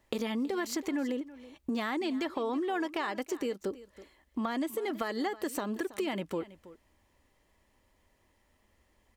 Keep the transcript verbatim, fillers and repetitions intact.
രണ്ടു വർഷത്തിനുള്ളിൽ ഞാൻ എന്റെ ഹോം ലോണൊക്കെ അടച്ചു തീർത്തു. മനസ്സിന് വല്ലാത്ത സംതൃപ്തിയാണിപ്പോൾ.